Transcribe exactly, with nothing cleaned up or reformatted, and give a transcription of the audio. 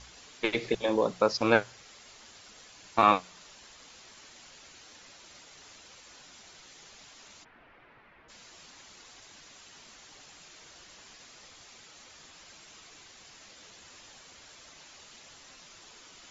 फिल्में बहुत पसंद है। हाँ।